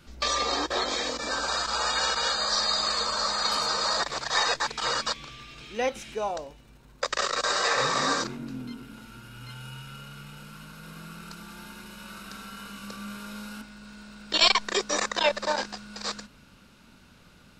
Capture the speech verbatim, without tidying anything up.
Let's go. Yeah, this is circle.